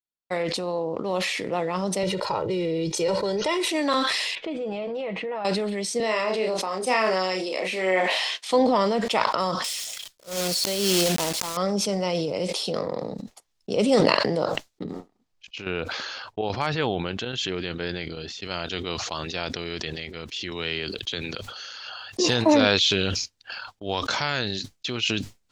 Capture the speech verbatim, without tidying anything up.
就落实了，然后再去考虑结婚。但是呢，这几年你也知道，就是西班牙这个房价呢也是疯狂的涨，嗯，所以买房现在也挺也挺难的，嗯。是，我发现我们真是有点被那个西班牙这个房价都有点那个 P U A 了，真的。现在是，我看就是